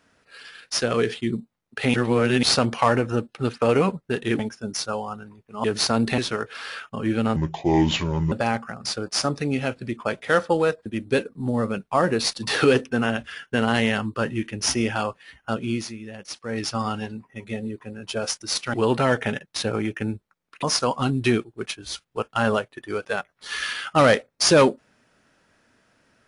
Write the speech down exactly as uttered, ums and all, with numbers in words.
So if you paint your wood in some part of the, the photo, that it lengthens and so on, and you can also give suntan or well, even on the clothes or on the background. So it's something you have to be quite careful with, to be a bit more of an artist to do it than I, than I am, but you can see how, how easy that sprays on, and again you can adjust the strength. Will darken it, so you can also undo, which is what I like to do with that. All right, so